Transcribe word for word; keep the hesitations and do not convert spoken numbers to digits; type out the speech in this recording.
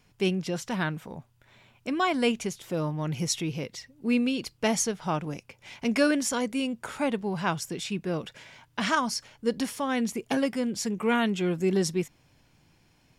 being just a handful. In my latest film on History Hit, we meet Bess of Hardwick and go inside the incredible house that she built, a house that defines the elegance and grandeur of the Elizabethan.